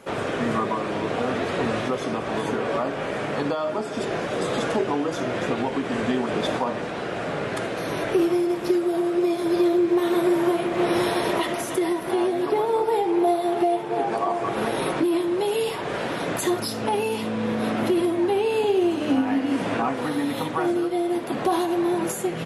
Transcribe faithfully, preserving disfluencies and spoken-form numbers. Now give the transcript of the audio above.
Things are about a little bit, and dress it up a little bit, right? And uh, let's just let's just take a listen to what we can do with this playing. Even if you were a million miles away, I can still feel you in my bed. Near me, touch me, feel me. Right. Now bring in the compressor. And even at the bottom of the sea.